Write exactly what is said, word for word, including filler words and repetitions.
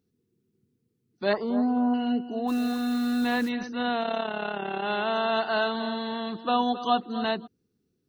فإن كن نساء فوق اثنتين